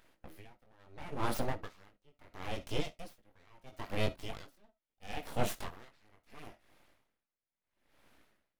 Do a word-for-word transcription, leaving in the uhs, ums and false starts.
موسم بہار کی کٹائی کی اس روایتی تقریب کی ایک خوشگوار حالت ہے۔